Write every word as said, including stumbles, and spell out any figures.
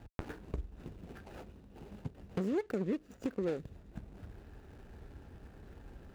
звук как бьется стекло.